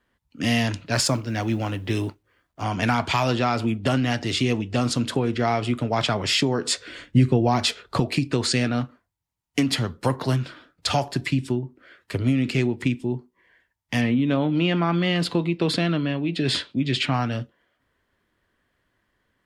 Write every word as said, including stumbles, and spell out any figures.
man, that's something that we want to do. Um, and I apologize. We've done that this year. We've done some toy drives. You can watch our shorts. You can watch Coquito Santa enter Brooklyn, talk to people, communicate with people. And, you know, me and my man's Coquito Santa, man, we just, we just trying to